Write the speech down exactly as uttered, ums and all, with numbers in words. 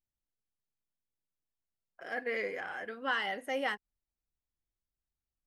अरे यार वाह यार, सही आंसर।